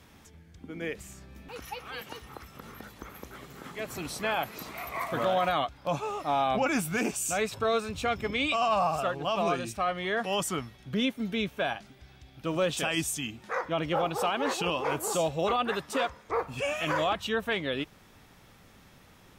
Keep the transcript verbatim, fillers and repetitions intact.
than this. Get some snacks for right. going out. Oh, um, what is this? Nice frozen chunk of meat. Oh, starting lovely. to thaw this time of year. Awesome. Beef and beef fat. Delicious. Tasty. You want to give one to Simon? Sure. Let's... So hold on to the tip and watch your finger.